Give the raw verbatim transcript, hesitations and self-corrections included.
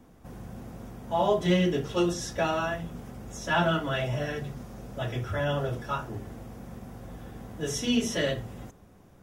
All day the close sky sat on my head like a crown of cotton. The sea said,